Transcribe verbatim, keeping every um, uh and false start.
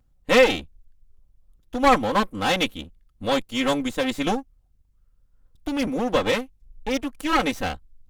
হেই, তোমাৰ মনত নাই নেকি মই কি ৰং বিচাৰিছিলোঁ? তুমি মোৰ বাবে এইটো কিয় আনিছা?